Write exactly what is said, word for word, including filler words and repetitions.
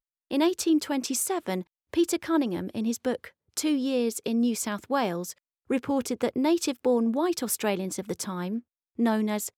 In eighteen twenty-seven, Peter Cunningham, in his book Two Years in New South Wales, reported that native-born white Australians of the time, known as